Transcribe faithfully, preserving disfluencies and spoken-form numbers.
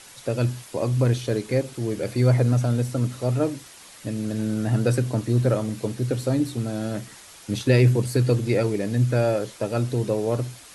اشتغل في اكبر الشركات، ويبقى في واحد مثلا لسه متخرج من من هندسة كمبيوتر او من كمبيوتر ساينس، وما مش لاقي فرصتك دي قوي، لان انت اشتغلت ودورت